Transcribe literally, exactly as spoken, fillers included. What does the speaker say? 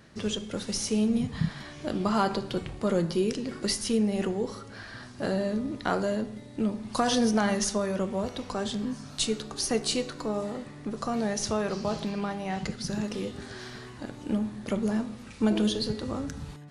Дуже професійні, багато тут породіль, постійний рух, але ну, кожен знає свою роботу, кожен чітко, все чітко виконує свою роботу, немає ніяких взагалі ну, проблем. Ми дуже задоволені.